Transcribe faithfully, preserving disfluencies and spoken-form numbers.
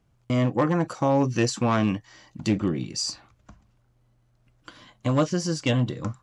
And we're going to call this one degrees. And what this is going to do